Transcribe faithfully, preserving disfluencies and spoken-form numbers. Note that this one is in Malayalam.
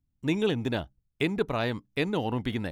നിങ്ങൾ എന്തിനാ എന്റെ പ്രായം എന്നെ ഓർമ്മിപ്പിക്കുന്നെ?